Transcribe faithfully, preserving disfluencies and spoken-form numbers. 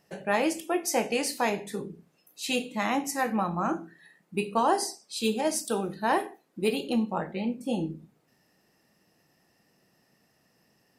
surprised but satisfied too. She thanks her mama because she has told her very important thing.